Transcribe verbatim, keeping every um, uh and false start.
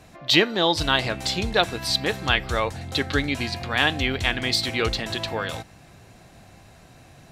Jim Mills and I have teamed up with Smith Micro to bring you these brand new Anime Studio ten tutorials.